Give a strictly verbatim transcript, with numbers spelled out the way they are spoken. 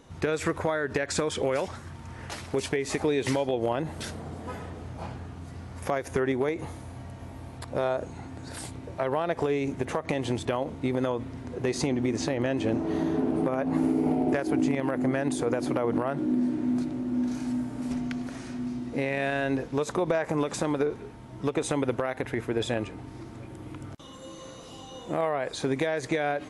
Does require Dexos oil, which basically is Mobil one. five thirty weight. Uh, ironically, the truck engines don't, even though they seem to be the same engine. But that's what G M recommends, so that's what I would run. And let's go back and look some of the look at some of the bracketry for this engine. All right, so the guy's got